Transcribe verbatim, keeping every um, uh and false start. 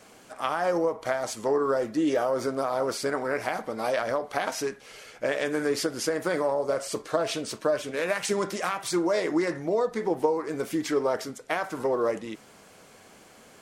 Iowa passed voter I D. I was in the Iowa Senate when it happened. I, I helped pass it. And then they said the same thing. Oh, that's suppression, suppression. It actually went the opposite way. We had more people vote in the future elections after voter I D.